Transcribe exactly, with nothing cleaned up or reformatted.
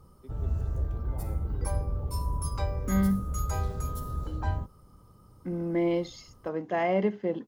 إمم. ماشي. طب أنت عارف ال